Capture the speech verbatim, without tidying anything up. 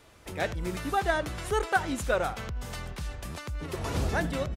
tingkat imuniti badan, serta iskara. Untuk maklumat lanjut,